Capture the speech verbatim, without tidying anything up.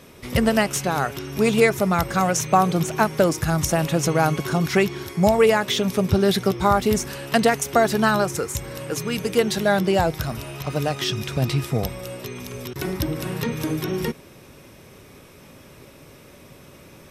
In the next hour, we'll hear from our correspondents at those camp centres around the country, more reaction from political parties and expert analysis as we begin to learn the outcome of election twenty-four.